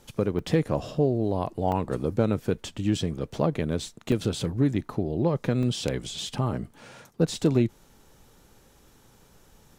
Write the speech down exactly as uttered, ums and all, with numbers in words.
but it would take a whole lot longer. The benefit to using the plugin is it gives us a really cool look and saves us time. Let's delete